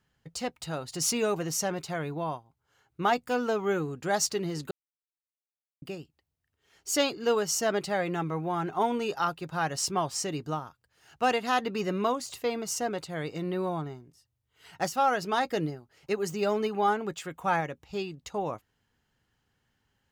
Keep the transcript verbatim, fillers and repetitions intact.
tiptoes to see over the cemetery wall. Michael LaRue, dressed in his gate. Saint Louis Cemetery Number One only occupied a small city block, but it had to be the most famous cemetery in New Orleans. As far as Micah knew, it was the only one which required a paid tour